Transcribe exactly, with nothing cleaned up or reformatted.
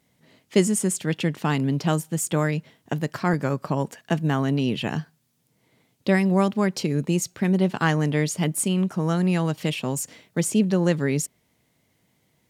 Physicist Richard Feynman tells the story of the cargo cult of Melanesia. During World War Two, these primitive islanders had seen colonial officials receive deliveries